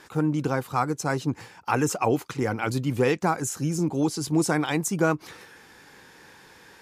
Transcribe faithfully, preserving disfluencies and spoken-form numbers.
können die drei Fragezeichen alles aufklären. Also die Welt da ist riesengroß. Es muss ein einziger